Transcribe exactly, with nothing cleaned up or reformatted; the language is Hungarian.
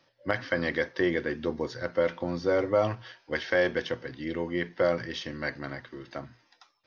Megfenyeget téged egy doboz eperkonzervvel, vagy fejbecsap egy írógéppel, és én megmenekültem.